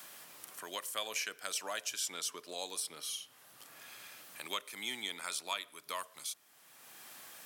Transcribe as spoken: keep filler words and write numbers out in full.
For what fellowship has righteousness with lawlessness? And what communion has light with darkness?